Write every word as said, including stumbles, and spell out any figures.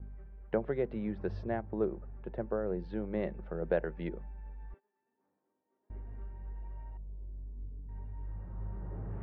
Don't forget to use the snap loop to temporarily zoom in for a better view.